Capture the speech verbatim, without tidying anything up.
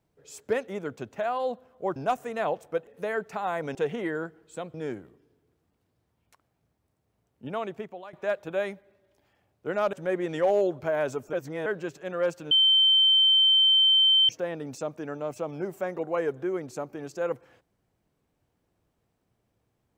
spent either to tell or nothing else but their time and to hear something new. You know any people like that today? They're not maybe in the old paths of things. They're just interested in understanding something or some newfangled way of doing something instead of